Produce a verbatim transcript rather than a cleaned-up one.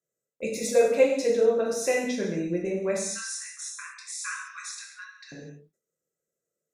It is located almost centrally within West Sussex and is south-west of London.